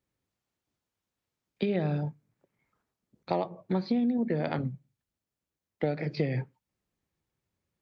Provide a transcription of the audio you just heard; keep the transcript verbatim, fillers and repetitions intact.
Iya. Kalau Masnya ini udah anu, udah kerja ya?